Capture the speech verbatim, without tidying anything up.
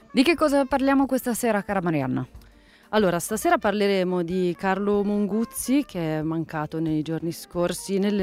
Di che cosa parliamo questa sera, cara Marianna? Allora, stasera parleremo di Carlo Monguzzi, che è mancato nei giorni scorsi nelle